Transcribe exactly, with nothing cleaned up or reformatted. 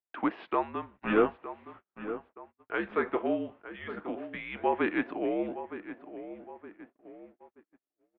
twist on them. Yeah. Yeah. And it's like the whole musical theme of it. It's all.